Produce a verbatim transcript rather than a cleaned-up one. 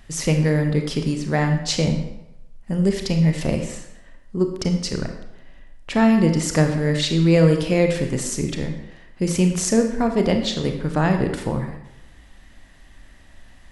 his finger under Kitty's round chin, and lifting her face, looked into it, trying to discover if she really cared for this suitor, who seemed so providentially provided for her.